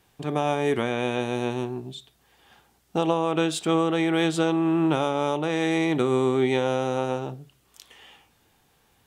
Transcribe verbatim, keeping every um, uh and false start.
to my rest. The Lord is truly risen, Alleluia.